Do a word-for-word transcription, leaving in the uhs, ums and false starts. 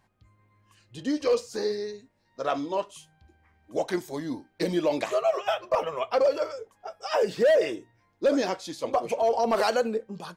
Did you just say that I'm not working for you any longer? No, no, no, no, no. Hey, let me ask you some questions.